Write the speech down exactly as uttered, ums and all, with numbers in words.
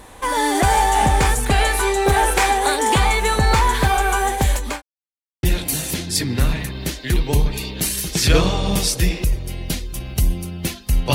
Земная любовь, звезды